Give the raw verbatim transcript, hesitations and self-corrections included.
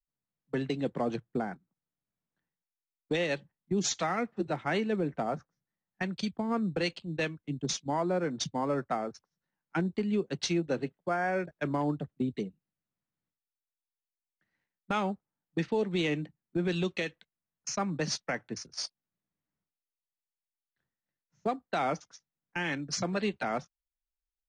building a project plan, where you start with the high-level tasks and keep on breaking them into smaller and smaller tasks until you achieve the required amount of detail. Now, before we end, we will look at some best practices. Subtasks and summary tasks